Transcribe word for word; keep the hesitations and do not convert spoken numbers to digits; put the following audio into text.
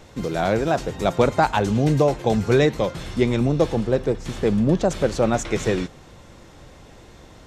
Le abre la, la puerta al mundo completo, y en el mundo completo existen muchas personas que se